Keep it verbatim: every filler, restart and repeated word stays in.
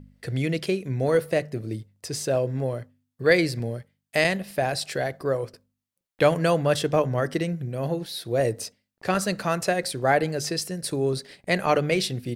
communicate more effectively to sell more, raise more, and fast-track growth. Don't know much about marketing? No sweat. Constant Contact's writing assistant tools and automation features